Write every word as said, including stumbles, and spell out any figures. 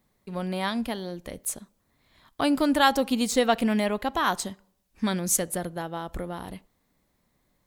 neanche all'altezza. Ho incontrato chi diceva che non ero capace, ma non si azzardava a provare.